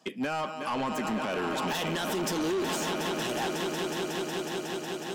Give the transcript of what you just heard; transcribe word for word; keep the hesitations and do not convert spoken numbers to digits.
No, I want the competitors. I had nothing to lose.